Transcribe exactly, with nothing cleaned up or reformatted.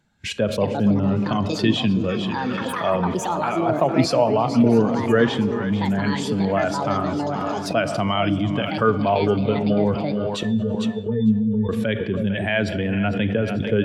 step up in uh, competition, but um, I, I thought we saw a lot more aggression from Ian Anderson the last time. Uh, last time out, he used that curveball a little bit more, more effective than it has been, and I think that's because